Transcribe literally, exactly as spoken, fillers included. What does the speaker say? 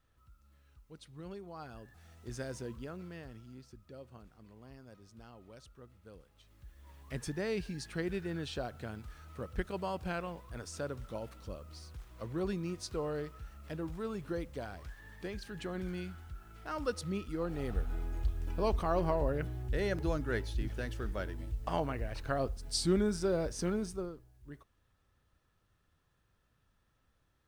What's really wild is as a young man, he used to dove hunt on the land that is now Westbrook Village. And today he's traded in his shotgun for a pickleball paddle and a set of golf clubs. A really neat story and a really great guy. Thanks for joining me. Now let's meet your neighbor. Hello, Carl. How are you? Hey, I'm doing great, Steve. Thanks for inviting me. Oh my gosh, Carl. As soon as, uh, as soon as the